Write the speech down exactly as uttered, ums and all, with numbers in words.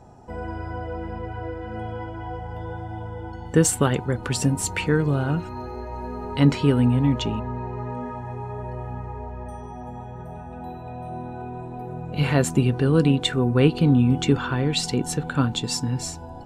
This light represents pure love and healing energy. It has the ability to awaken you to higher states of consciousness